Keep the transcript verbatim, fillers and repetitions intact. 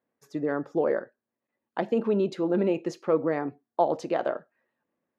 through their employer. I think we need to eliminate this program altogether.